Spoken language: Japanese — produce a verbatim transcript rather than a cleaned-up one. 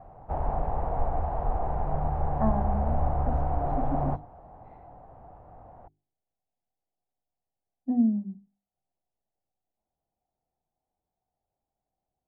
ああ。うん。